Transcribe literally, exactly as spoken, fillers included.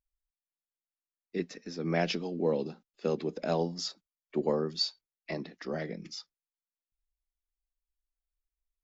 It is a magical world filled with elves, dwarves, and dragons.